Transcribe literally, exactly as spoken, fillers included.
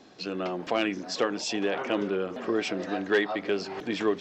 And um, finally starting to see that come to fruition has been great because these roads